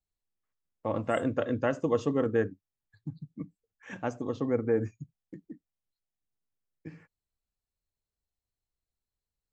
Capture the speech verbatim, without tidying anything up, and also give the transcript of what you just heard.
اه، انت انت انت عايز تبقى شوجر دادي. عايز تبقى شوجر دادي.